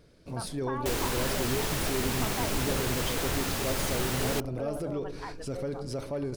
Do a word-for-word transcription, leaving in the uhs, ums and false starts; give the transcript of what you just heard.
Svi ovdje gradskoj vijećnici i vijećnici u cijelom narednom razdoblju zahvaljuju